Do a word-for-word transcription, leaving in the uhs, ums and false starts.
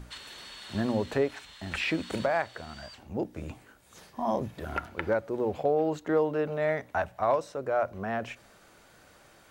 And then we'll take and shoot the back on it. We'll be all done. We've got the little holes drilled in there. I've also got matched